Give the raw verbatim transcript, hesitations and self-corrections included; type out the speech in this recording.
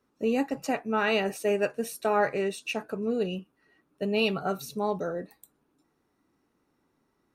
The Yucatec Maya say that this star is Chacamui, the name of small bird.